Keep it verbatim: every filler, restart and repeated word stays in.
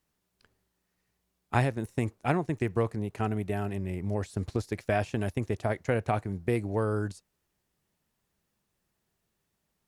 I haven't think I don't think they've broken the economy down in a more simplistic fashion. I think they talk, try to talk in big words.